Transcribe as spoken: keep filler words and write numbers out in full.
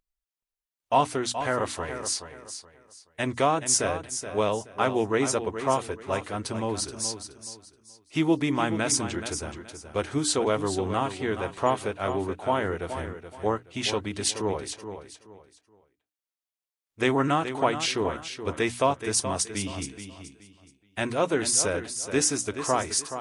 Author's paraphrase. And God said, Well, I will raise up a prophet like unto Moses. He will be my messenger to them, but whosoever will not hear that prophet I will require it of him, or he shall be destroyed. They were not quite sure, but they thought this must be he. And others said, This is the Christ,